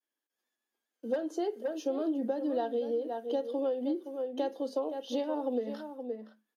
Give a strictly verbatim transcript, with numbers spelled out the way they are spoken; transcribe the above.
vingt-sept chemin du Bas de la Rayée, quatre-vingt-huit, quatre cents, Gérardmer.